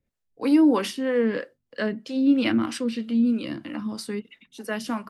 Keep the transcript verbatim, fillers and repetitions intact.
我因为我是，呃，第一年嘛，硕士第一年，然后所以是在上